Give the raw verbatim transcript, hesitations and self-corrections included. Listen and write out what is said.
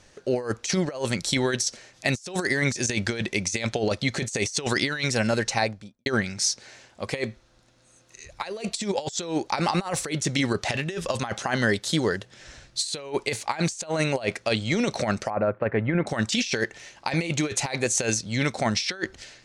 or two relevant keywords. And silver earrings is a good example. Like you could say silver earrings and another tag be earrings. Okay. I like to also, I'm, I'm not afraid to be repetitive of my primary keyword. So if I'm selling like a unicorn product, like a unicorn t-shirt, I may do a tag that says unicorn shirt.